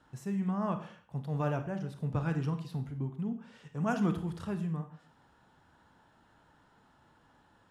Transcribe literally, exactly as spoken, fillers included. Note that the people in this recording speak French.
assez humain quand on va à la plage de se comparer à des gens qui sont plus beaux que nous. Et moi, je me trouve très humain.